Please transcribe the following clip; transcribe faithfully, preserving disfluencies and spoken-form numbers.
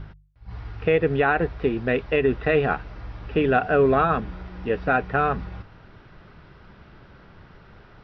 Kedem yadati me eduteha, ki la olam yasatam.